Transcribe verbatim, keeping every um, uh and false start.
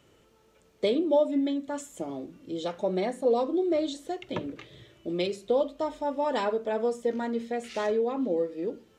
tem movimentação e já começa logo no mês de setembro. O mês todo tá favorável para você manifestar aí o amor, viu?